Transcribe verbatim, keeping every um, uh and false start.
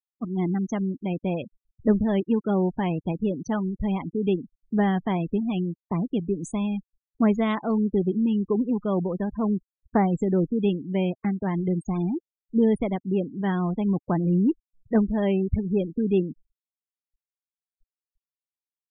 một nghìn năm trăm đài tệ, đồng thời yêu cầu phải cải thiện trong thời hạn quy định và phải tiến hành tái kiểm định xe. Ngoài ra, ông Từ Vĩnh Minh cũng yêu cầu Bộ Giao thông phải sửa đổi quy định về an toàn đường xá, đưa xe đạp điện vào danh mục quản lý, đồng thời thực hiện quy định